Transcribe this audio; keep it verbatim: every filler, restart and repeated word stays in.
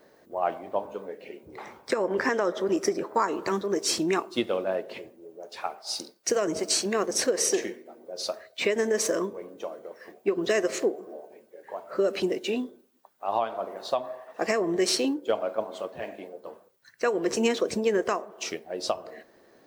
話語當中嘅奇妙，叫我們看到主你自己話語當中的奇妙，知道咧奇妙嘅測試，知道你是奇妙的測試，全能嘅神，全能的神，永在嘅父，永在的父，和平的君，打開我哋嘅心，打開我們的心，將我哋今日所聽見嘅道，將我們今天所聽見的道存喺心裏，